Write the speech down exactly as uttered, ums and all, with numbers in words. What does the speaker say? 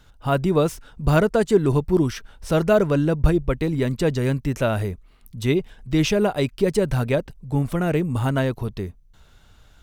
हा दिवस भारताचे लोहपुरुष सरदार वल्लभभाई पटेल यांच्या जयंतीचा आहे, जे देशाला ऐक्याच्या धाग्यात गुंफणारे महानायक होते.